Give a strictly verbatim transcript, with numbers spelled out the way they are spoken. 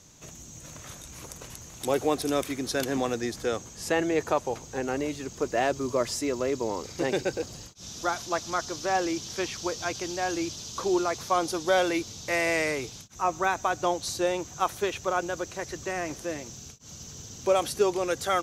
Mike wants to know if you can send him one of these too. Send me a couple, and I need you to put the Abu Garcia label on it. Thank you. Rap like Machiavelli, fish with Iconelli, cool like Fonzarelli. Hey, I rap, I don't sing. I fish, but I never catch a dang thing. But I'm still gonna turn